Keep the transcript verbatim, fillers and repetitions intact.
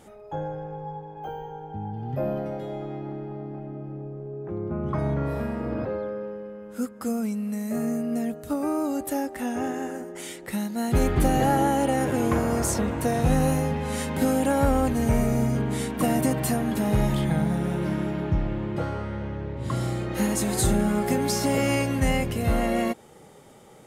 웃고 있는 널 보다가 가만히 따라 웃을 때 불어오는 따뜻한 바람 아주 조금씩 내게